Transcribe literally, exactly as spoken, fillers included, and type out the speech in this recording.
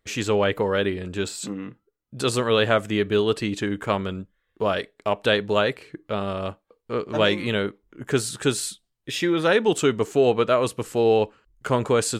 she's awake already and just mm. doesn't really have the ability to come and like update Blake. Uh, like mean, you know, because because she was able to before, but that was before Conquest